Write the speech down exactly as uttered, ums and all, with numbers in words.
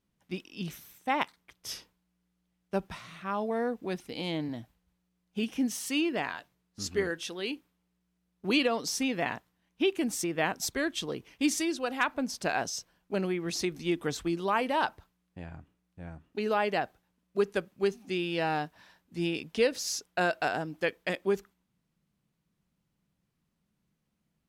the effect, the power within. He can see that mm-hmm. spiritually. We don't see that. He can see that spiritually. He sees what happens to us when we receive the Eucharist. We light up. Yeah, yeah. We light up with the with the uh, the gifts uh, um, that uh, with